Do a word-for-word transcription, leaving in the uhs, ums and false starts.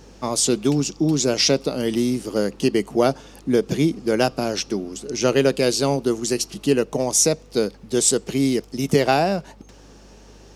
en ce douze août, j'achète un livre québécois, le prix de la page douze. J'aurai l'occasion de vous expliquer le concept de ce prix littéraire.